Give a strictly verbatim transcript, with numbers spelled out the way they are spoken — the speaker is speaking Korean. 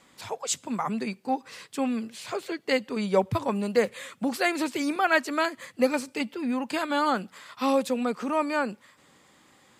서고 싶은 마음도 있고 좀 섰을 때 또 이 여파가 없는데 목사님 섰을 때 이만하지만 내가 섰을 때 또 이렇게 하면 아 정말 그러면